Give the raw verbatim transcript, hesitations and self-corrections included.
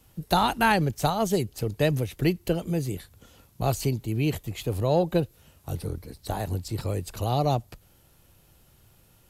Da nehmen wir ansetzen und dann versplittert man sich. Was sind die wichtigsten Fragen? Also das zeichnet sich auch jetzt klar ab.